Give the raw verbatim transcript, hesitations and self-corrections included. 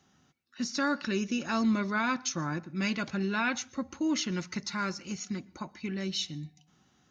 Historically, the Al Marrah tribe made up a large proportion of Qatar's ethnic population.